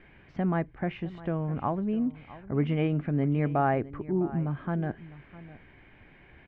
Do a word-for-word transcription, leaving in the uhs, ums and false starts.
semi-precious stone olivine originating from the nearby Pu'u Mahana